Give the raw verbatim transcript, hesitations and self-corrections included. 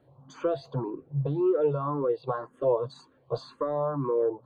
Trust me, being alone with my thoughts was far more